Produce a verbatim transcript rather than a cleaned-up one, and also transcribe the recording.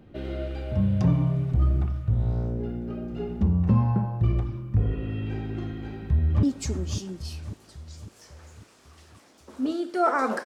मी तो आग